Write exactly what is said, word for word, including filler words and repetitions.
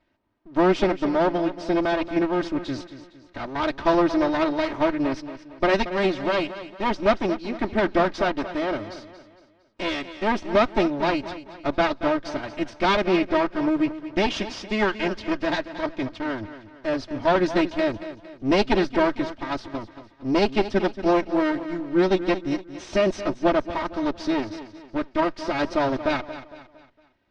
version of the Marvel Cinematic Universe, which is got a lot of colors and a lot of lightheartedness. But I think Ray's right. There's nothing, you compare Darkseid to Thanos, and there's nothing light about Darkseid. It's got to be a darker movie. They should steer into that fucking turn as hard as they can. Make it as dark as possible. Make it to the point where you really get the sense of what Apocalypse is, what Darkseid's all about.